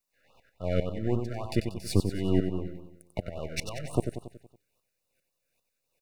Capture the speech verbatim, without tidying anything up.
Uh, we were talking through uh, John